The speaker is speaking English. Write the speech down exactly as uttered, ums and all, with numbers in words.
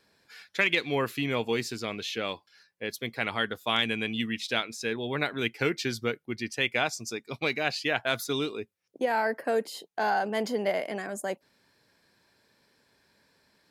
try to get more female voices on the show. It's been kind of hard to find. And then you reached out and said, well, we're not really coaches, but would you take us? And it's like, oh my gosh, yeah, absolutely. Yeah, our coach uh, mentioned it, and I was like,